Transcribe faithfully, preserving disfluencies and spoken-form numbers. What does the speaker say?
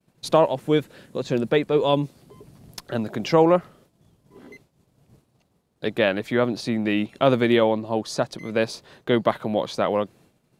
Start off with, got to turn the bait boat on and the controller. Again, if you haven't seen the other video on the whole setup of this, go back and watch that one.